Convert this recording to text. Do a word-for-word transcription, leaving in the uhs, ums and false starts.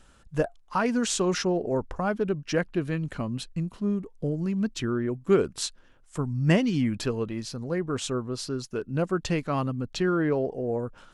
that either social or private objective incomes include only material goods. For many utilities and labor services that never take on a material or